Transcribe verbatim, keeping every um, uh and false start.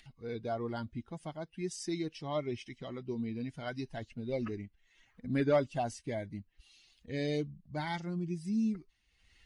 در المپیکا فقط توی سه یا چهار رشته که حالا دو میدانی فقط یه تک مدال داریم، مدال کسب کردیم. برنامه‌ریزی